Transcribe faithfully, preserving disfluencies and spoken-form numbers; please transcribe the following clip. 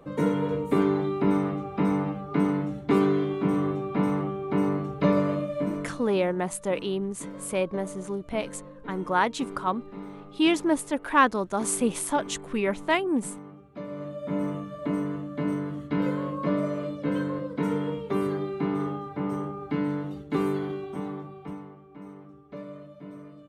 "Claire, Mister Ames," said Missus Lupex, "I'm glad you've come. Here's Mister Cradle does say such queer things."